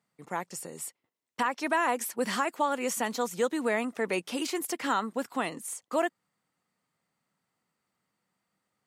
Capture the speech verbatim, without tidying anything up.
practices. Pack your bags with high-quality essentials you'll be wearing for vacations to come with Quince. Go to